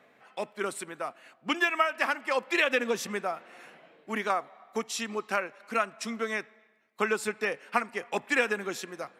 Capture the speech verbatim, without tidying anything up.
엎드렸습니다. 문제를 말할 때 하나님께 엎드려야 되는 것입니다. 우리가 고치지 못할 그러한 중병에 걸렸을 때 하나님께 엎드려야 되는 것입니다.